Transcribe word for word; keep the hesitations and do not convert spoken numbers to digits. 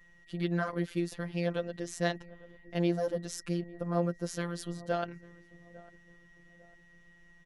He did not refuse her hand on the descent, and he let it escape the moment the service was done.